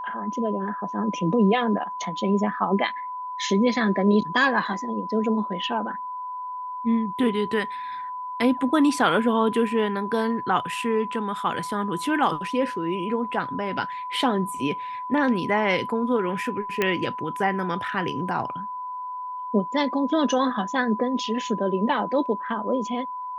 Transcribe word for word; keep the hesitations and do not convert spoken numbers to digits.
啊，这个人好像挺不一样的，产生一些好感。实际上等你长大了，好像也就这么回事儿吧。嗯，对对对。哎，不过你小的时候就是能跟老师这么好的相处，其实老师也属于一种长辈吧，上级。那你在工作中是不是也不再那么怕领导了？我在工作中好像跟直属的领导都不怕。我以前